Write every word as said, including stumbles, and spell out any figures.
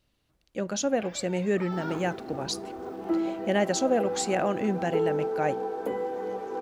jonka sovelluksia me hyödynnämme jatkuvasti. Ja näitä sovelluksia on ympärillämme kaikki.